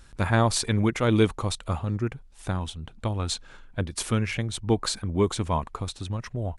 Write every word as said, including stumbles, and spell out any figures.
The house in which I live cost a hundred thousand dollars, and its furnishings, books, and works of art cost as much more.